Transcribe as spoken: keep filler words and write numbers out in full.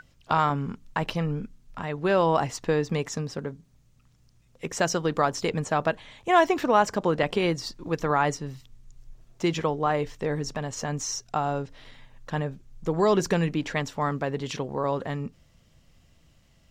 um, I can, I will, I suppose, make some sort of excessively broad statements out. But, you know, I think for the last couple of decades, with the rise of digital life, there has been a sense of kind of the world is going to be transformed by the digital world, and